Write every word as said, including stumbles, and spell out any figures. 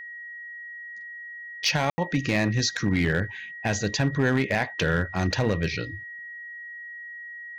Chow began his career as a temporary actor on television.